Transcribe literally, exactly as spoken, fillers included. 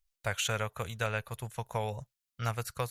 tak szeroko i daleko tu wokoło. Nawet kot